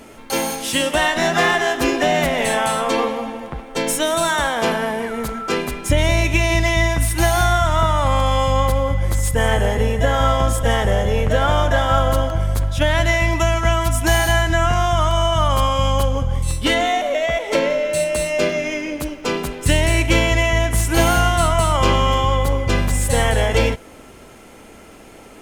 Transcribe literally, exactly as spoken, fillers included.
So I'm taking it slow, sta-da-dee-do, sta-da-dee-do-do, treading the roads that I know, yeah, taking it slow, sta-da-dee.